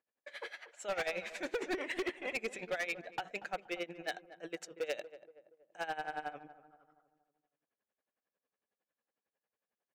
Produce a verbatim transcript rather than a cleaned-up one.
Sorry. I think it's ingrained. I think I've been a little bit... Um,